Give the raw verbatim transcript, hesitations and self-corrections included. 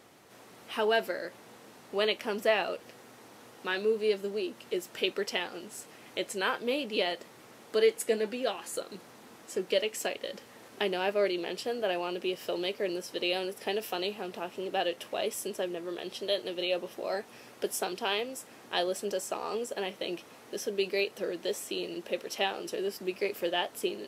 However, when it comes out, my movie of the week is Paper Towns. It's not made yet, but it's gonna be awesome. So get excited. I know I've already mentioned that I want to be a filmmaker in this video, and it's kind of funny how I'm talking about it twice since I've never mentioned it in a video before, but sometimes I listen to songs and I think, this would be great for this scene in Paper Towns, or this would be great for that scene